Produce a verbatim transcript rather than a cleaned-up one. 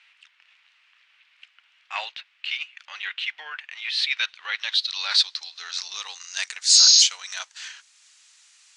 Alt key on your keyboard, and you see that right next to the lasso tool there's a little negative sign showing up.